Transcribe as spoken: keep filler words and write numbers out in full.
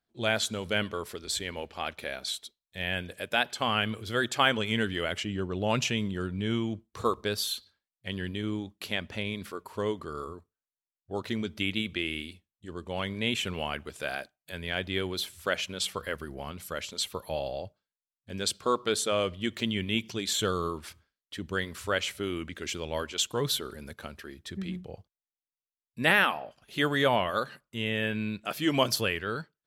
last November for the C M O podcast. And at that time, it was a very timely interview, actually. You were launching your new purpose and your new campaign for Kroger, working with D D B. You were going nationwide with that. And the idea was freshness for everyone, freshness for all. And this purpose of you can uniquely serve to bring fresh food because you're the largest grocer in the country to mm-hmm. people. Now, here we are in a few months later,